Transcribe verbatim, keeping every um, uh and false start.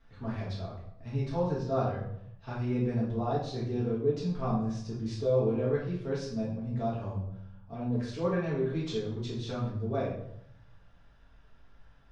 my hedgehog, and he told his daughter how he had been obliged to give a written promise to bestow whatever he first met when he got home on an extraordinary creature which had shown him the way.